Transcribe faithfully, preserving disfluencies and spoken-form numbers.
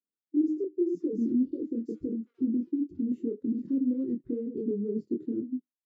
Mister Wilson indicates that the productivity tools should become more apparent in the years to come.